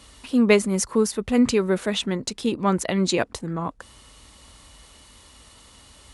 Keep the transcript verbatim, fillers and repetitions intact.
Working business calls for plenty of refreshment to keep one's energy up to the mark.